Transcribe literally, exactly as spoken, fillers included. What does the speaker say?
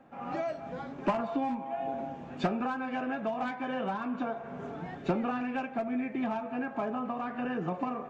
परसों चंद्रानगर में दौरा करे, राम चंद्रानगर कम्युनिटी हॉल कने पैदल दौरा करे, जफर